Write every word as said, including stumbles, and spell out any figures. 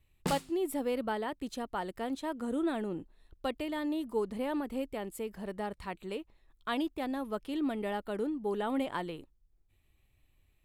पत्नी झवेरबाला तिच्या पालकांच्या घरून आणून पटेलांनी गोधऱ्यामध्ये त्यांचे घरदार थाटले आणि त्यांना वकील मंडळाकडून बोलावणे आले.